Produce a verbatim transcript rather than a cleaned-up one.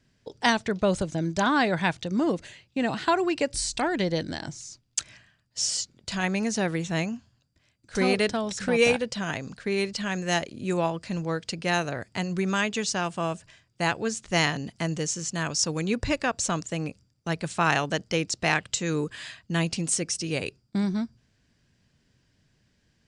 after both of them die or have to move. You know, how do we get started in this? S- timing is everything. Create, tell, a, tell us create a time. Create a time that you all can work together. And remind yourself of, that was then and this is now. So when you pick up something like a file that dates back to nineteen sixty-eight, mm-hmm.